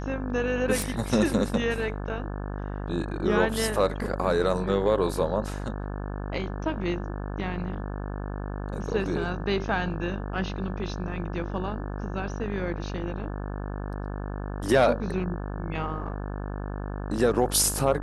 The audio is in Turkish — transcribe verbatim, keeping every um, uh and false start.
gittim, nerelere gittim diyerekten. Bir Rob Yani Stark çok hayranlığı var o zaman. e, tabii yani E, ister oluyor. istemez beyefendi aşkının peşinden gidiyor falan. Kızlar seviyor öyle şeyleri. Ya Çok üzülmüştüm ya. ya Rob Stark